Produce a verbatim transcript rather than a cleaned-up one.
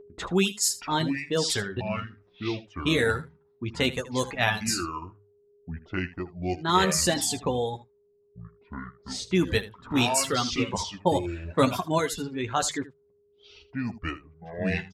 Tweets Unfiltered. Unfiltered. Here, we take a look at Here, we take a look nonsensical, at stupid tweets from people, from more specifically Husker. Stupid tweets